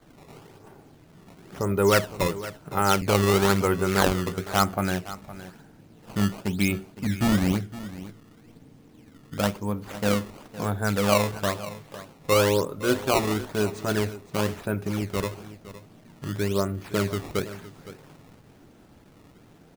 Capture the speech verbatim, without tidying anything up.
from the website. I don't remember the name, but the company seems to be Julie. That would help my handle also. So this one is uh, twenty-five centimeters. This one twenty-six.